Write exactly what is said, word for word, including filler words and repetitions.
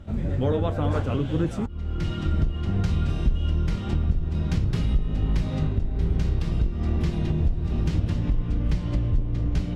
বড় বাস আমরা চালু করেছি।